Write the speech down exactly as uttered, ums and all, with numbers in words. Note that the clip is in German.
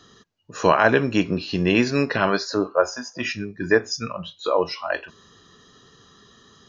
Vor allem gegen Chinesen kam es zu rassistischen Gesetzen und zu Ausschreitungen.